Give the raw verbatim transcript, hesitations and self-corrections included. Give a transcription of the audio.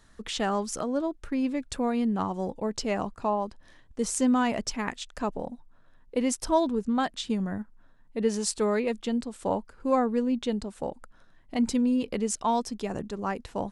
bookshelves a little pre-Victorian novel or tale called The Semi-Attached Couple. It is told with much humor. It is a story of gentlefolk who are really gentlefolk, and to me it is altogether delightful.